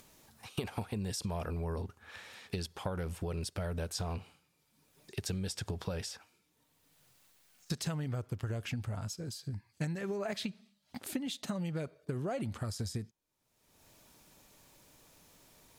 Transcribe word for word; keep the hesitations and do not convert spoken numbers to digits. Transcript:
you know, in this modern world is part of what inspired that song. It's a mystical place. So tell me about the production process. And they will actually finish telling me about the writing process. It